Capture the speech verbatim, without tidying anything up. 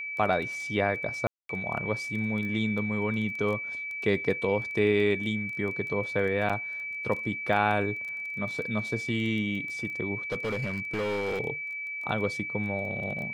paradisíaca, ¿sabes? Como algo así muy lindo, muy bonito, que, que todo esté limpio, que todo se vea tropical. No sé, no sé si, si te gusta, por ejemplo, algo así como